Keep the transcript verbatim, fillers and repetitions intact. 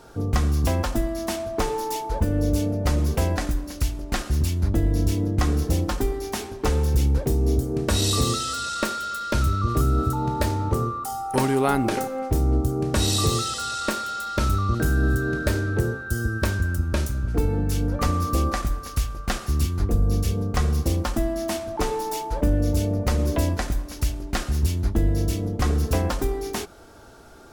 Audiolandia.